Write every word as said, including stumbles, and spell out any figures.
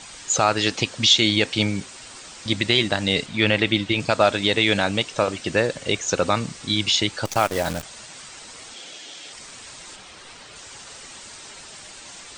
sadece tek bir şeyi yapayım gibi değil de hani yönelebildiğin kadar yere yönelmek tabii ki de ekstradan iyi bir şey katar yani.